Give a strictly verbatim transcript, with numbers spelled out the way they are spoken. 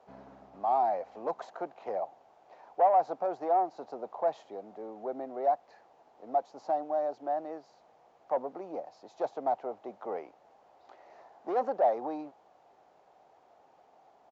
My, if looks could kill. Well, I suppose the answer to the question, do women react in much the same way as men, is probably yes. It's just a matter of degree. The other day, we